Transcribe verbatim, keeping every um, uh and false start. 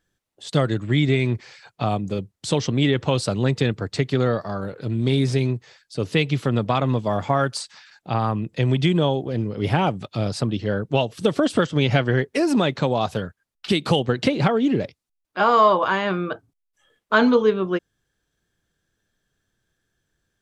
started reading. Um, the social media posts on LinkedIn in particular are amazing. So thank you from the bottom of our hearts. Um, and we do know, and we have uh, somebody here. Well, the first person we have here is my co-author, Kate Colbert. Kate, how are you today? Oh, I am unbelievably